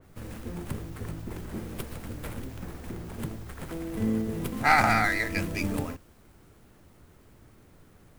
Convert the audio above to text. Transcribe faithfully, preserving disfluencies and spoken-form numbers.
Ah, you're just be going.